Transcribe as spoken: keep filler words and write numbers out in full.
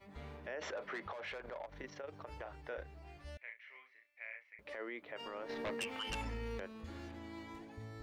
As a precaution, the officer conducted patrols in pairs and carried cameras for documentation.